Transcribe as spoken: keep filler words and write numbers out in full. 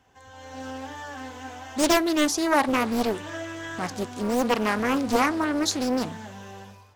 Didominasi warna biru, masjid ini bernama Jami'ul Muslimin.